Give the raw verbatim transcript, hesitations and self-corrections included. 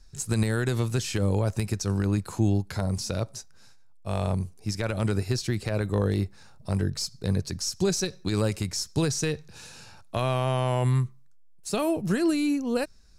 It's the narrative of the show. I think it's a really cool concept. Um, he's got it under the history category, under and it's explicit. We like explicit. Um, so really, let